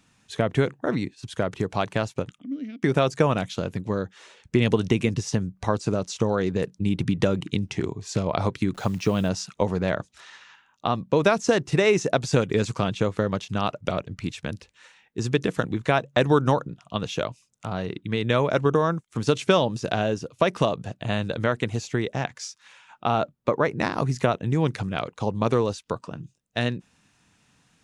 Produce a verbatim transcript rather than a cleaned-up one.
subscribe to it wherever you subscribe to your podcast. But I'm really happy with how it's going, actually. I think we're being able to dig into some parts of that story that need to be dug into. So I hope you come join us over there. Um, but with that said, today's episode of the Ezra Klein Show, very much not about impeachment, is a bit different. We've got Edward Norton on the show. Uh, you may know Edward Norton from such films as Fight Club and American History X. Uh, but right now, he's got a new one coming out called Motherless Brooklyn. And